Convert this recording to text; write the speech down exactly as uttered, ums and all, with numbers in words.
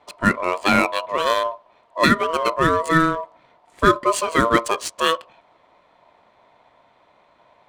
Partners are in the draw, living in the blue zone, focuses over touch stick.